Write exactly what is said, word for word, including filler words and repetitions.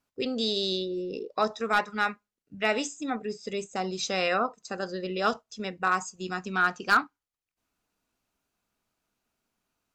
Quindi ho trovato una bravissima professoressa al liceo che ci ha dato delle ottime basi di matematica